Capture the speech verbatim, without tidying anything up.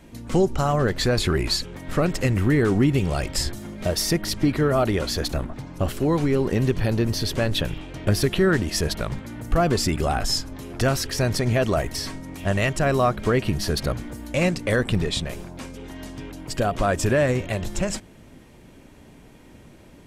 full power accessories, front and rear reading lights, a six-speaker audio system, a four-wheel independent suspension, a security system, privacy glass, dusk sensing headlights, an anti-lock braking system, and air conditioning. Stop by today and test